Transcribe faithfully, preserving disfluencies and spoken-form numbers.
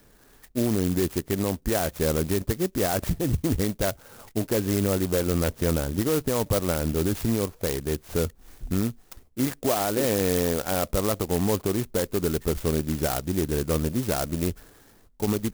Uno invece che non piace alla gente che piace diventa un casino a livello nazionale. Di cosa stiamo parlando? Del signor Fedez, hm? il quale ha parlato con molto rispetto delle persone disabili e delle donne disabili come di